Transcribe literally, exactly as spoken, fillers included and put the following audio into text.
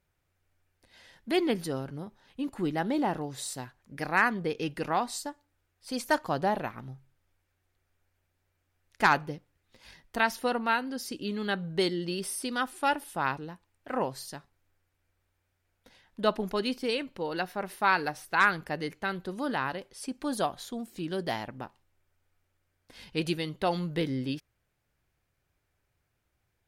Venne il giorno in cui la mela rossa, grande e grossa, si staccò dal ramo. Cadde, trasformandosi in una bellissima farfalla rossa. Dopo un po' di tempo, la farfalla, stanca del tanto volare, si posò su un filo d'erba e diventò un bellissimo